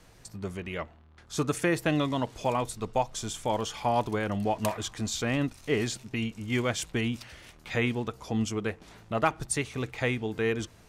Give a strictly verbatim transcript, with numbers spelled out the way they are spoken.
of the video. So the first thing I'm going to pull out of the box as far as hardware and whatnot is concerned is the U S B cable that comes with it. Now that particular cable there is